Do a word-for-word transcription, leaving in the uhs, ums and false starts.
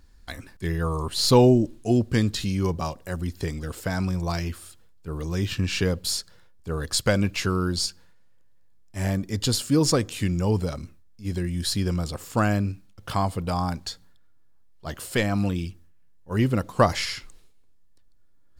They are so open to you about everything, their family life, their relationships, their expenditures. And it just feels like you know them. Either you see them as a friend, a confidant, like family, or even a crush.